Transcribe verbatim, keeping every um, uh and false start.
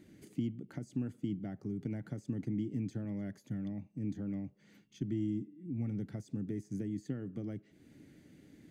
feed, customer feedback loop, and that customer can be internal or external. Internal should be one of the customer bases that you serve, but like